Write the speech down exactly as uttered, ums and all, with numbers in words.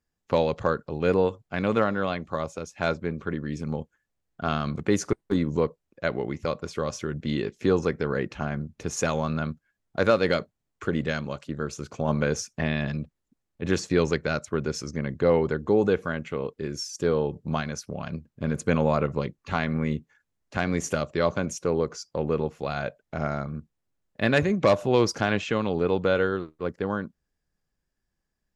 fall apart a little. I know their underlying process has been pretty reasonable, um, but basically you look at what we thought this roster would be. It feels like the right time to sell on them. I thought they got pretty damn lucky versus Columbus, and it just feels like that's where this is going to go. Their goal differential is still minus one, and it's been a lot of like timely, timely stuff. The offense still looks a little flat. Um, and I think Buffalo's kind of shown a little better. Like they weren't